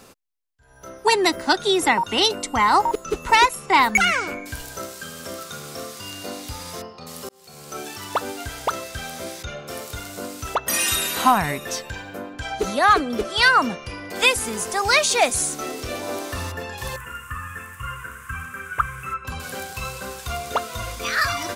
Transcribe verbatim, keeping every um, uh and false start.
When the cookies are baked well, press them. Heart. Yum, yum! This is delicious!